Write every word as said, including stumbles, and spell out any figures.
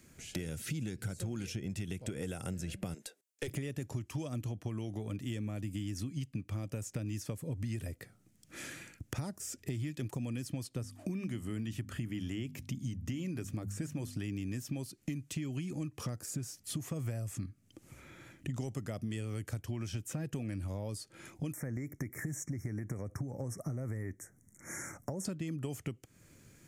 der viele katholische Intellektuelle an sich band, erklärt der Kulturanthropologe und ehemalige Jesuitenpater Stanisław Obirek. Parks erhielt im Kommunismus das ungewöhnliche Privileg, die Ideen des Marxismus-Leninismus in Theorie und Praxis zu verwerfen. Die Gruppe gab mehrere katholische Zeitungen heraus und verlegte christliche Literatur aus aller Welt. Außerdem durfte